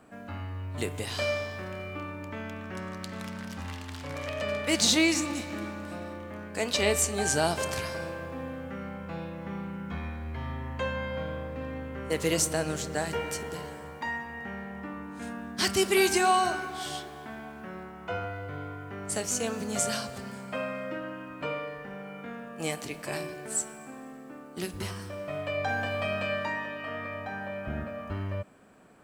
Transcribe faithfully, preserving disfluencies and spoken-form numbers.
Любя. Ведь жизнь кончается не завтра. Я перестану ждать тебя, а ты придешь совсем внезапно. Не отрекаются, любя.